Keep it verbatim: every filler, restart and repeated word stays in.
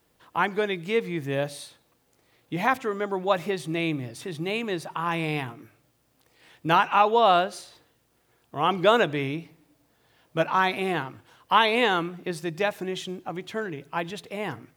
I'm going to give you this. You have to remember what his name is. His name is I am. Not I was, or I'm going to be, but I am. I am is the definition of eternity. I just am.